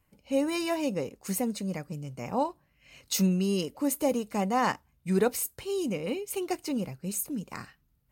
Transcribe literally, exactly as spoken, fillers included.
해외여행을 구상 중이라고 했는데요. 중미 코스타리카나 유럽 스페인을 생각 중이라고 했습니다.